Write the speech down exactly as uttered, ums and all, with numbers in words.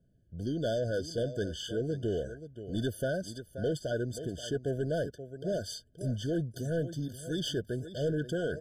Blue now has something show the door. Need it fast? Most items can ship overnight. Plus, enjoy guaranteed free shipping and return.